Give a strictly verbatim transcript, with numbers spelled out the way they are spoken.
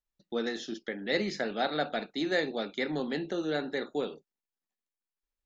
Pueden suspender y salvar la partida en cualquier momento durante el juego.